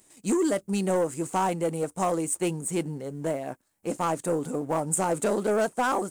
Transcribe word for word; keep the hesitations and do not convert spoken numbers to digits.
You let me know if you find any of Polly's things hidden in there. If I've told her once, I've told her a thousand.